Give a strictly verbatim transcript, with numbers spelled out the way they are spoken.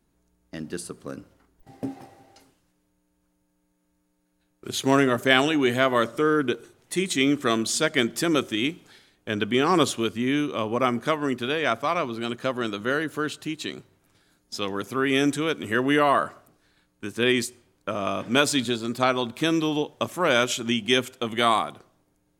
and discipline. This morning, our family, we have our third teaching from Second Timothy. And to be honest with you, uh, what I'm covering today, I thought I was going to cover in the very first teaching. So we're three into it, and here we are. Today's uh, message is entitled, Kindle Afresh, the Gift of God.